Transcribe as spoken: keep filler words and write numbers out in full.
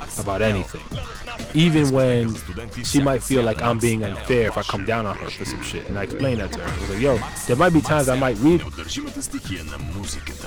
about anything. Even when she might feel like I'm being unfair if I come down on her for some shit. And I explained that to her. I was like, yo, there might be times I might read